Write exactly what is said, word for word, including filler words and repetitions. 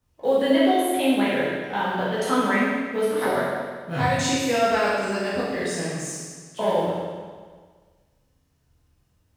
Well, the nipples came later, um, but the tongue ring was before. How did she feel about the nipple piercings during Oh.